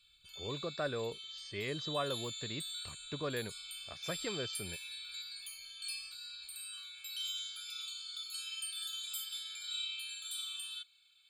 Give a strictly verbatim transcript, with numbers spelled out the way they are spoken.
కోల్కతాలో సేల్స్ వాళ్ళ ఒత్తిడి తట్టుకోలేను, అసహ్యం వేస్తుంది.